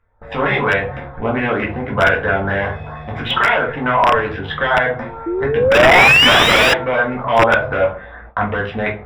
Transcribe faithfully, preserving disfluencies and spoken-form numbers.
So anyway, let me know what you think about it down there. And subscribe if you're not already subscribed. Hit the bell, like button, all that stuff. I'm Bird Snake.